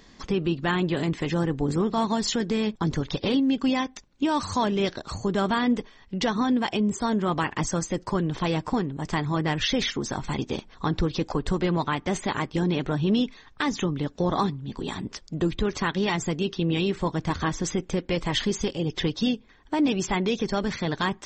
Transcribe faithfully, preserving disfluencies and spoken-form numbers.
نقطه بیگ بنگ یا انفجار بزرگ آغاز شده، آنطور که علم میگوید، یا خالق خداوند جهان و انسان را بر اساس کن فیکن و تنها در شش روز آفریده، آنطور که کتب مقدس ادیان ابراهیمی از جمله قرآن میگویند. دکتر تقی اسدی کیمیایی فوق تخصص طب تشخیص الکتریکی و نویسنده کتاب خلقت